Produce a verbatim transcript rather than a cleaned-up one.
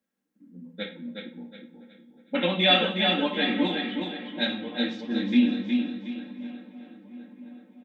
But on the other hand, what I look and as the mean,